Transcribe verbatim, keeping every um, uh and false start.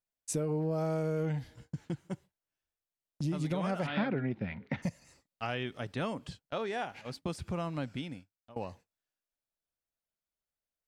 So uh, you, you don't have a hat am, or anything. I I don't. Oh yeah, I was supposed to put on my beanie. Oh well.